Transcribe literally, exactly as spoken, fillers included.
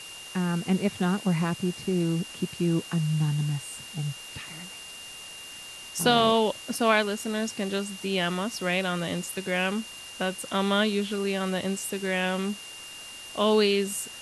Um, and if not, we're happy to keep you anonymous entirely. So, right. so our listeners can just D M us, right, on the Instagram. That's Amma, usually on the Instagram. Always